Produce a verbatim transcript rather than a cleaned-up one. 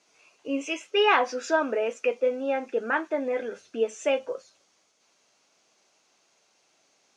Insistía a sus hombres que tenían que mantener los pies secos.